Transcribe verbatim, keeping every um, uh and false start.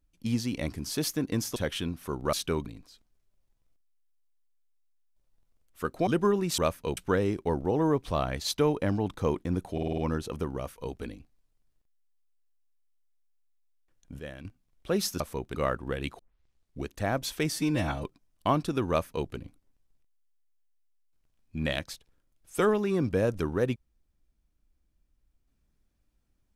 easy and consistent installation for rough stove needs. For liberally rough oak spray or roller apply Stow Emerald coat in the corners of the rough opening. Then, place the rough open guard ready with tabs facing out onto the rough opening. Next, thoroughly embed the ready